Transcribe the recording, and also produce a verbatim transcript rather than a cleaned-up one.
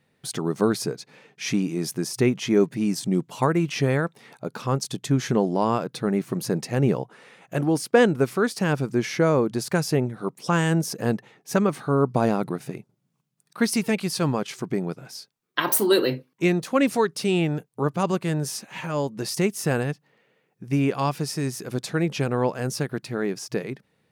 to reverse it. She is the state G O P's new party chair, a constitutional law attorney from Centennial, and we'll spend the first half of the show discussing her plans and some of her biography. Kristi, thank you so much for being with us. Absolutely. In twenty fourteen, Republicans held the state Senate, the offices of Attorney General and Secretary of State.